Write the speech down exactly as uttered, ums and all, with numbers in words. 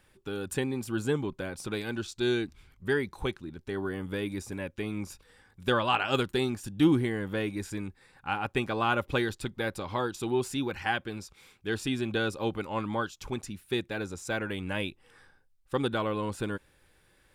The attendance resembled that, so they understood very quickly that they were in Vegas and that things there are a lot of other things to do here in Vegas, and I think a lot of players took that to heart. So we'll see what happens. Their season does open on March twenty-fifth. That is a Saturday night from the Dollar Loan Center.